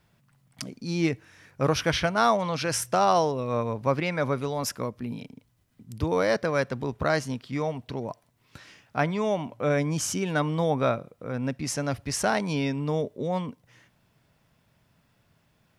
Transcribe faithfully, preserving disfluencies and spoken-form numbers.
И Рош ха-Шана, он уже стал во время вавилонского пленения. До этого это был праздник Йом Трува. О нем не сильно много написано в Писании, но он